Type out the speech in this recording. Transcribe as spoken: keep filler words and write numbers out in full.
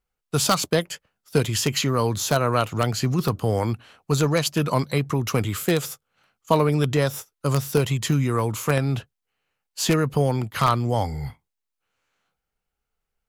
The suspect, thirty-six-year-old Sararat Rangsivuthapon, was arrested on April twenty-fifth following the death of a thirty-two-year-old friend, Siripon Khanwong.